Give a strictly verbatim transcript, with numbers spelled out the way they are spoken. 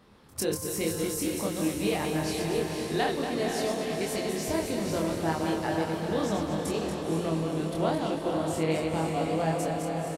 C'est aussi contribuer à rassurer la population et c'est de ça que nous allons parler avec nos invités. Au nom de toi, je commencerai par ma droite.